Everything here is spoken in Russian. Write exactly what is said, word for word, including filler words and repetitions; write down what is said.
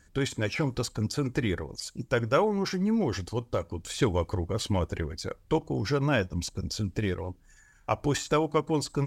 то есть на чем-то сконцентрироваться. И тогда он уже не может вот так вот все вокруг осматривать, а только уже на этом сконцентрирован. А после того, как он сконцентрирован,